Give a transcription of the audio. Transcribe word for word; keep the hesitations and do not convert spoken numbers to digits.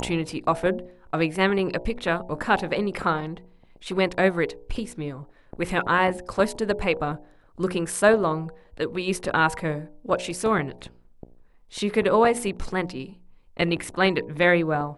opportunity offered of examining a picture or cut of any kind, she went over it piecemeal, with her eyes close to the paper, looking so long that we used to ask her what she saw in it. She could always see plenty, and explained it very well,